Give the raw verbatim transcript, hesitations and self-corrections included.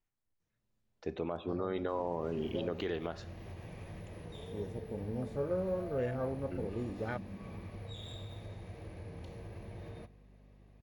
Te tomas uno y Claro, no, y, y no igual. quieres más. Si eso con uno solo lo deja uno por Mm. día. Ya